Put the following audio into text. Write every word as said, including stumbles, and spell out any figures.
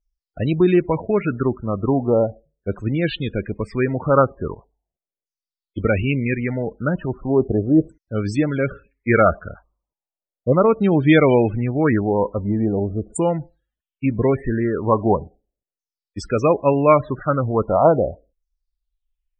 Они были похожи друг на друга, как внешне, так и по своему характеру. Ибрагим, мир ему, начал свой призыв в землях Ирака. Но народ не уверовал в него, его объявили лжецом и бросили в огонь. И сказал Аллах, субханаху ва тааля: